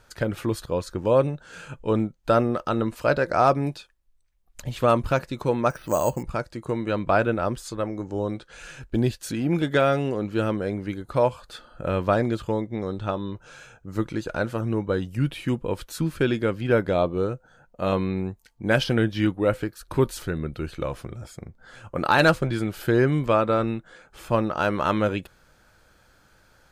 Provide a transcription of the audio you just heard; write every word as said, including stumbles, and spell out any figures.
ist kein Fluss draus geworden. Und dann an einem Freitagabend, ich war im Praktikum, Max war auch im Praktikum, wir haben beide in Amsterdam gewohnt, bin ich zu ihm gegangen und wir haben irgendwie gekocht, äh, Wein getrunken und haben wirklich einfach nur bei YouTube auf zufälliger Wiedergabe ähm, National Geographics Kurzfilme durchlaufen lassen. Und einer von diesen Filmen war dann von einem Amerikaner,